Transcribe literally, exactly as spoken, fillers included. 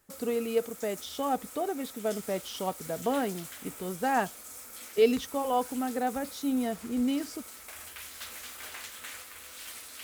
ele ia pro pet shop, toda vez que vai no pet shop dar banho e tosar, eles colocam uma gravatinha. E nisso